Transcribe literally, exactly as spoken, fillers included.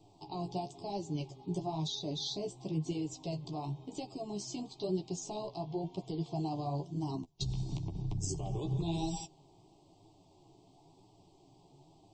Аўтаадказнік два шэсць шэсць тры дзевяць пяць два. Дзякуем усім, хто напісаў або патэлефанаваў нам. Зваротная